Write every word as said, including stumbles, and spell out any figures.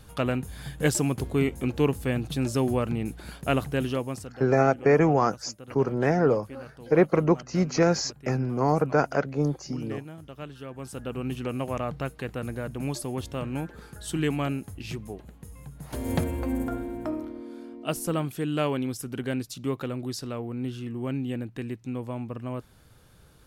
قلن اسمتكوي انتورفين تنزورنين الاختيال جوابان La perua sturnelo reproduktiĝas en norda Argentino. دغال جوابان سدادو نجلو نغورا تاكتا نغا دموسا وشتانو سليمان جبو. السلام في الله وني مستدرغان استديو كلامغوي سلا ونجي لون ينتلت نوفمبر نوات